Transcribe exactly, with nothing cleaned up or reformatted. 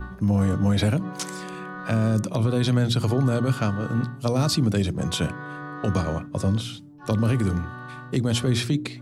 mooi, mooi zeggen. Uh, als we deze mensen gevonden hebben, gaan we een relatie met deze mensen opbouwen. Althans, dat mag ik doen. Ik ben specifiek